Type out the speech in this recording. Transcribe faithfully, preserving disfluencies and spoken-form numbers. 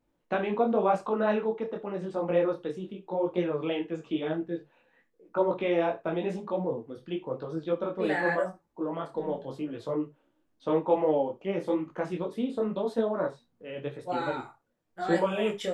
También cuando vas con algo que te pones el sombrero específico, que los lentes gigantes, como que uh, también es incómodo, me explico. Entonces yo trato de ir lo más, lo más cómodo mm. posible. Son, son como, ¿qué? Son casi, do sí, son doce horas eh, de festival. Wow. No, es mucho.